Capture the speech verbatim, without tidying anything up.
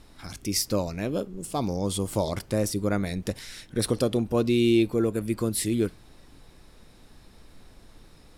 artistone, famoso, forte sicuramente. Ho riascoltato un po' di quello che vi consiglio.